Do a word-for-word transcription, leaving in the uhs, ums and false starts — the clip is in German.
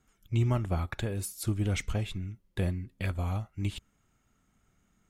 Niemand wagte es zu widersprechen, denn er war nicht